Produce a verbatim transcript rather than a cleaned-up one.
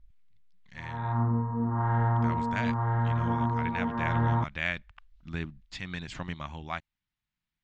And that was that. You know, like I didn't have a dad around. My dad lived ten minutes from me my whole life.